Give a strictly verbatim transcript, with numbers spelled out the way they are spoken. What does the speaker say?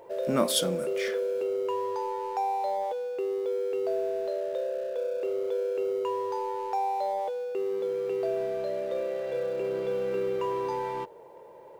not so much.